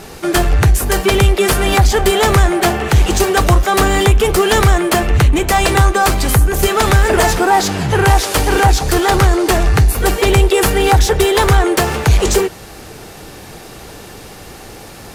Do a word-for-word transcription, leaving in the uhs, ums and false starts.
Stafilingizni yaxshi bilaman-da, ichimda qo'rqaman lekin kulaman-da. Netayin aldoqchi sizni sevaman, rashq rashq rashq rashq qilaman-da. Stafilingizni yaxshi bilaman-da, ichim